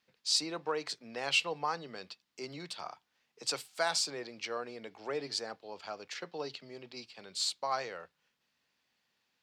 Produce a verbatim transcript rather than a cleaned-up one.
Cedar Breaks National Monument in Utah. It's a fascinating journey and a great example of how the triple A community can inspire